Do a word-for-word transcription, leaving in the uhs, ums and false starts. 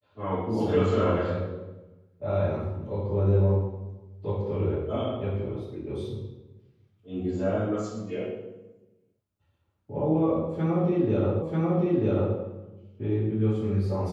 Ha, okul, okula Sonuç devam olarak. ediyorsun. Aynen. Okula devam. Doktora Ha, yapıyoruz biliyorsun. güzel. Nasıl gidiyor? Valla fena değil ya. Fena değil ya. Bir biliyorsun lisans